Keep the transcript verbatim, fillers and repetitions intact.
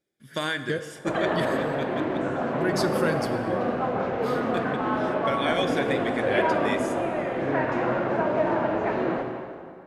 Find us. Bring some friends with you. But I also think we can add to this